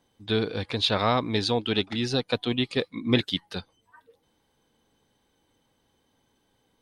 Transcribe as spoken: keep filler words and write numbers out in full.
de Kenchara, maison de l'Église catholique melkite.